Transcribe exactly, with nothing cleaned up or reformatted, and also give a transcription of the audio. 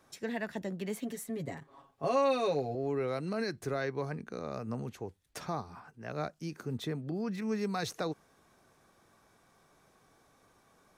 산책을 하러 가던 길에 생겼습니다. 어, 오래간만에 드라이브 하니까 너무 좋다. 내가 이 근처에 무지무지 맛있다고.